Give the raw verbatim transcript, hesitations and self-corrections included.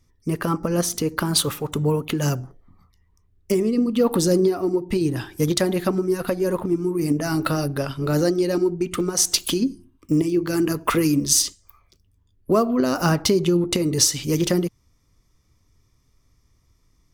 ne Kampala State Council Football Club. Emirimu gy'okuzannya omupiira yagitandika mu myaka gya lukumi mu lwenda nkaaga ng'azannyira mu Bitumastiki ne Uganda Cranes. Wabula ate egy'obutendesi yagitandika